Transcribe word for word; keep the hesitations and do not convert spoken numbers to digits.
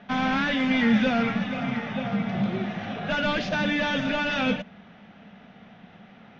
در آشلی از غلط